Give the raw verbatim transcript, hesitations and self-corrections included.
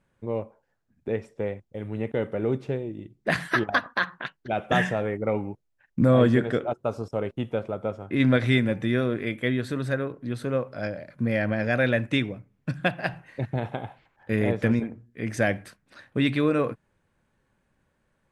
Tengo este, el muñeco de peluche y la, la taza de Grogu. No, Ahí yo, tienes co- hasta sus orejitas la taza. imagínate, yo, eh, que yo solo, salo- yo solo eh, me, me agarré la antigua. Eh, Eso sí. también, exacto. Oye, qué bueno,